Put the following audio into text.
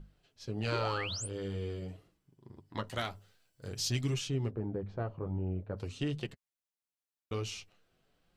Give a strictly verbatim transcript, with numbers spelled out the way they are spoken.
σε μια ε, μακρά ε, σύγκρουση με πενηνταεξάχρονη κατοχή και